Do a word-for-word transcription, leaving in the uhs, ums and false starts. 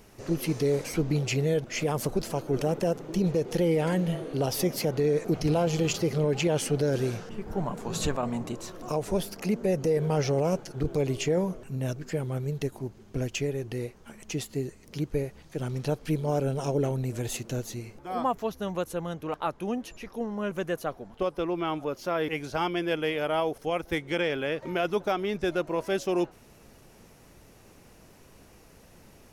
Instituții de subinginer și am făcut facultatea timp de trei ani la secția de utilajele și tehnologia sudării. Și cum a fost? Ce vă amintiți? Au fost clipe de majorat după liceu. Ne aducem aminte cu plăcere de aceste clipe când am intrat prima oară în aula universității. Da. Cum a fost învățământul atunci și cum îl vedeți acum? Toată lumea învăța, examenele erau foarte grele. Mi-aduc aminte de profesorul